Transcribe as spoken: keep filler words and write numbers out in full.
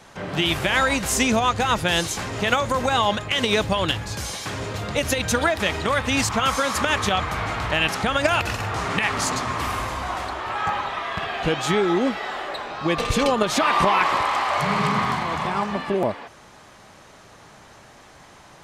The varied Seahawk offense can overwhelm any opponent. It's a terrific Northeast Conference matchup, and it's coming up next. Kaju with two on the shot clock. Down the floor.